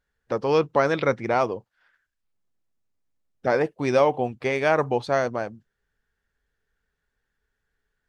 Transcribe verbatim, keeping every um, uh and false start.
Está todo el panel retirado. Está descuidado con qué garbo, o sea, ma-